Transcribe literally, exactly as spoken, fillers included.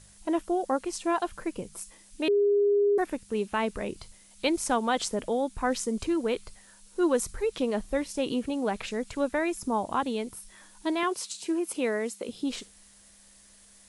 and a full orchestra of crickets made perfectly vibrate, insomuch that old Parson Two-Wit, who was preaching a Thursday evening lecture to a very small audience, announced to his hearers that he should